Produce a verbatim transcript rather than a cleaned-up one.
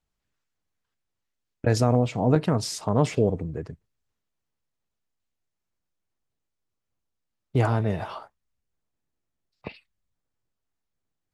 Rezervasyon alırken sana sordum dedim. Yani